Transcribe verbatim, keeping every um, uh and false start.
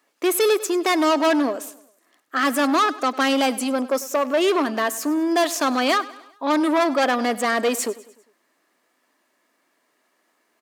त्यसैले चिन्ता नगर्नुहोस्। आज म तपाईँलाई जीवनको सबैभन्दा सुन्दर समय अनुभव गराउन जाँदैछु।